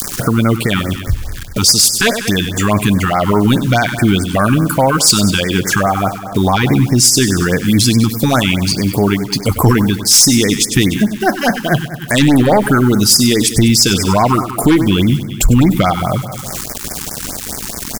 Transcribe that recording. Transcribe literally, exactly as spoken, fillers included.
Sacramento County. A suspected drunken driver went back to his burning car Sunday to try lighting his cigarette using the flames, according to, according to C H P. Amy Walker with the C H P says Robert Quigley, twenty-five,